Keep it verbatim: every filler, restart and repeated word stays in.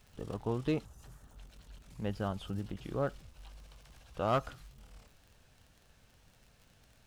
ხდება გოლდი. მე ძალიან ცუდი ბიჭი ვარ. Так.